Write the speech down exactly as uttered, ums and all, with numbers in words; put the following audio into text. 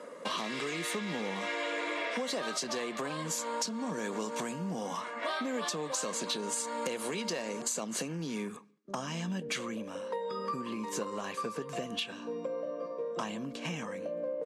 Hungry for more? Whatever today brings, tomorrow will bring more. Miratalk sausages. Every day, something new. I am a dreamer who leads a life of adventure. I am caring